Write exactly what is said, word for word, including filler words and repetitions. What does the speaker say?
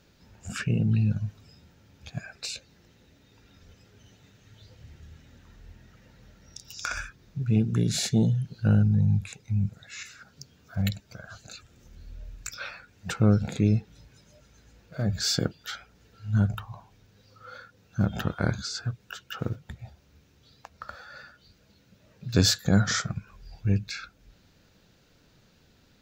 female cat. B B C learning English like that. Turkey accept NATO. NATO accept Turkey. Discussion with